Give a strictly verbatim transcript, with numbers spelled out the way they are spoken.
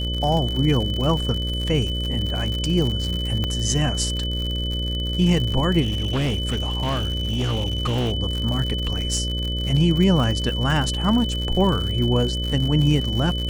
all real wealth of faith and idealism and zest. He had bartered it away for the hard, yellow gold of the marketplace, and he realized at last how much poorer he was than when he had left